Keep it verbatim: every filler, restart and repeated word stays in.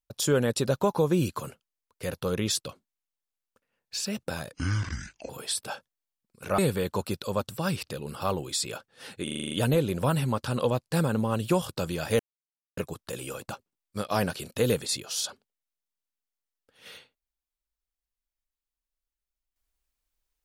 syöneet sitä koko viikon, kertoi Risto. Sepä erikoista. T V-kokit ovat vaihtelun haluisia, ja Nellin vanhemmathan ovat tämän maan johtavia herkuttelijoita, ainakin televisiossa.